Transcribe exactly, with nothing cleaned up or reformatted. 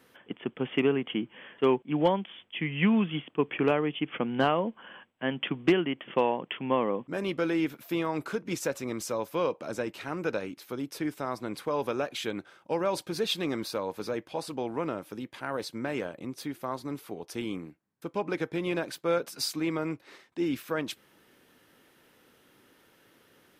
It's a possibility. So he wants to use his popularity from now and to build it for tomorrow. Many believe Fillon could be setting himself up as a candidate for the two thousand twelve election, or else positioning himself as a possible runner for the Paris mayor in two thousand fourteen. For public opinion expert Slimane, the French